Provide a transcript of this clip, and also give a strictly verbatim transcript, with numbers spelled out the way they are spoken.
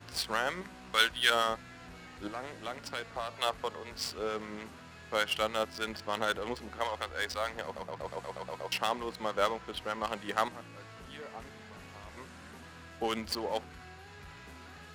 SRAM, weil die ja Lang Langzeitpartner von uns ähm, bei Standard sind, waren halt, da muss man, kann man auch ganz ehrlich sagen, ja, auch, auch, auch, auch, auch, auch, auch schamlos mal Werbung für SRAM machen, die haben halt, als wir angefangen haben und so auch